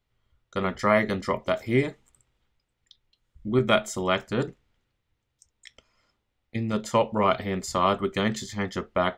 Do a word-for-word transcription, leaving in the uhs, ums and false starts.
Gonna drag and drop that here. With that selected, in the top right hand side, we're going to change it back